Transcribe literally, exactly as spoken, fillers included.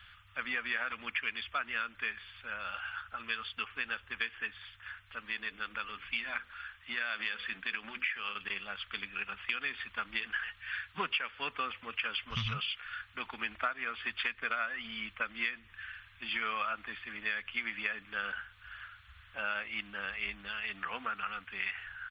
Había viajado mucho en España antes, uh, al menos docenas de veces, también en Andalucía. Ya había sentido mucho de las peregrinaciones y también muchas fotos, muchos, muchos documentarios, etcétera. Y también yo antes de venir aquí vivía en, uh, uh, en, uh, en, uh, en Roma durante